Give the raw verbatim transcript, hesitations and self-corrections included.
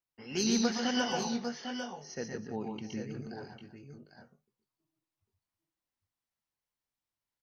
Leave us alone, leave us alone, said the boy to the young Arab.